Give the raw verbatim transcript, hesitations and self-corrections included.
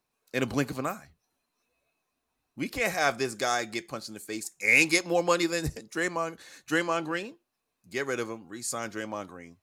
in a blink of an eye. We can't have this guy get punched in the face and get more money than Draymond, Draymond Green. Get rid of him. Re-sign Draymond Green.